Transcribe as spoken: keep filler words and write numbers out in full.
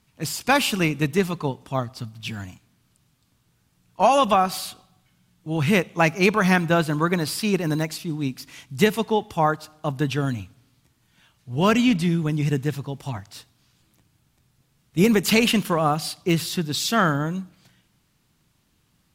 especially the difficult parts of the journey. All of us will hit, like Abraham does, and we're going to see it in the next few weeks, difficult parts of the journey. What do you do when you hit a difficult part? The invitation for us is to discern